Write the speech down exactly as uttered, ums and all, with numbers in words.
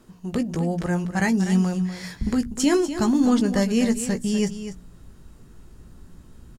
быть добрым, ранимым, быть тем, кому можно довериться и